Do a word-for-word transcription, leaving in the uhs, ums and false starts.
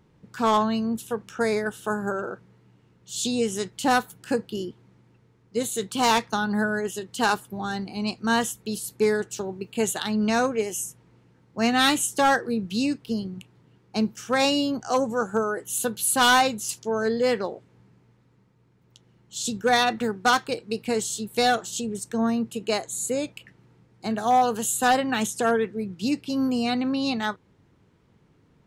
calling for prayer for her. She is a tough cookie. This attack on her is a tough one, and it must be spiritual, because I notice when I start rebuking and praying over her, it subsides for a little. She grabbed her bucket because she felt she was going to get sick, and all of a sudden I started rebuking the enemy, and I